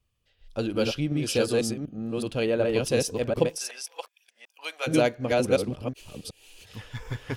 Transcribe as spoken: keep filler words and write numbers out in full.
Also überschrieben ist ja so ein notarieller Prozess. Er bekommt es irgendwann sagt, Magas, lass mich dran.